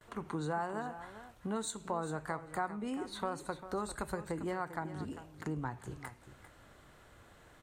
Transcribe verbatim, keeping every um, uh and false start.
proposada no suposa cap canvi sobre els factors que afectarien el canvi climàtic.